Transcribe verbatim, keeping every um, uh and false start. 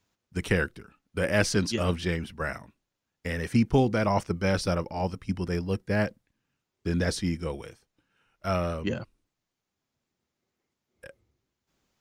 the character, the essence yeah. of James Brown. And if he pulled that off the best out of all the people they looked at, then that's who you go with. Um, yeah.